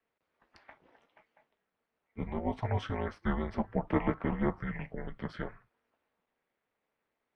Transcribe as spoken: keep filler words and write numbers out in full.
Las nuevas soluciones deben soportar la carga de la argumentación.